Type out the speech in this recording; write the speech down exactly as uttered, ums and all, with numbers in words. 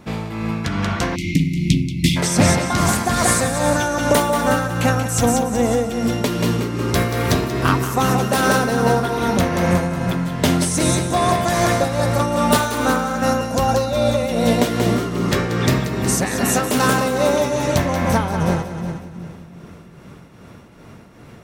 Se bastasse una buona canzone a far dare un amore, si potrebbe trovare nel cuore senza andare